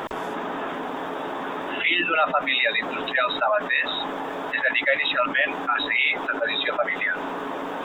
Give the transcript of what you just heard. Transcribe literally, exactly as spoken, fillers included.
Fill d'una família d'industrials sabaters, es dedica inicialment a seguir la tradició familiar.